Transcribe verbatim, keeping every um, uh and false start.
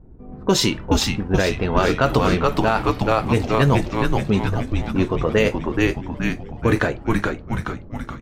少し聞きづらい点はあるかと思いますが、現地でのコミットということで、ご理解、ご理解、ご理解、ご理解。